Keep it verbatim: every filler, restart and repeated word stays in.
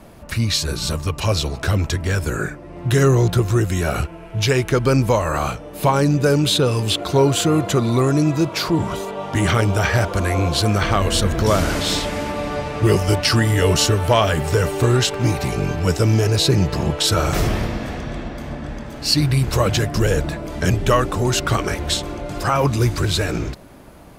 Pieces of the puzzle come together. Geralt of Rivia, Jacob and Vara find themselves closer to learning the truth behind the happenings in the House of Glass. Will the trio survive their first meeting with a menacing Bruxa? C D Projekt Red and Dark Horse Comics proudly present